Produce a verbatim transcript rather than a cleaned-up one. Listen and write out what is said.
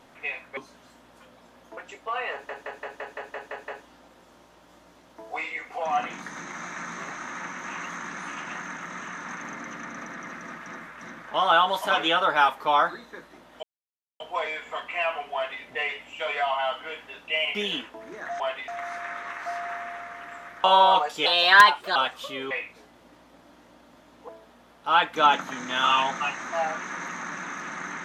What you playing? Where you party? Well, I almost had the other half car. I'll play this for camera one of these days to show y'all how good this game B. is. One of these... Okay, I got you. I got you now.